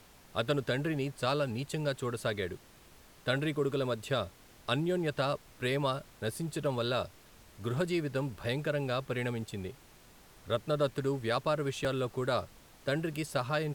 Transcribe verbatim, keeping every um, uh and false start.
అతను తండ్రిని చాలా నీచంగా చూడసాగాడు. తండ్రి కొడుకుల మధ్య అన్యోన్యత, ప్రేమ నశించటంవల్ల గృహజీవితం భయంకరంగా పరిణమించింది. రత్నదత్తుడు వ్యాపార విషయాల్లో కూడా తండ్రికి సహాయం